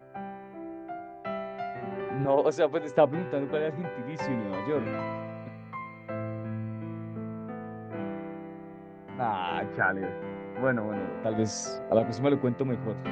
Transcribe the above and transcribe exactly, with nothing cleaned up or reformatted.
No, o sea, pues te estaba preguntando cuál era el gentilicio de Nueva York. Ah, chale. Bueno, bueno, tal vez a la próxima lo cuento mejor.